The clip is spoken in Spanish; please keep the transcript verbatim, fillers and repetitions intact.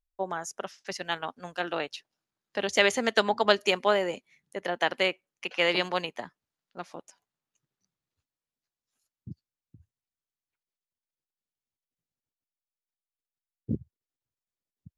más profesional, no, nunca lo he hecho. Pero sí, a veces me tomo como el tiempo de, de, de tratar de que quede bien bonita la foto.